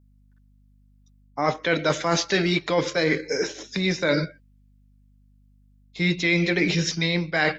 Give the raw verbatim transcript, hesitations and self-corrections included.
After the first week of the season, he changed his name back